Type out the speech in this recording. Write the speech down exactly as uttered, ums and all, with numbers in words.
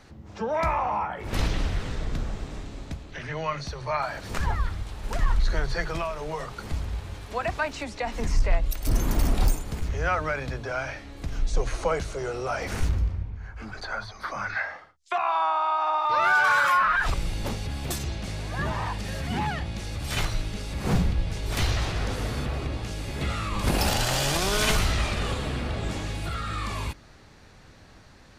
Drive! If you want to survive, it's going to take a lot of work. What if I choose death instead? You're not ready to die, so fight for your life. And let's have some fun. Fight!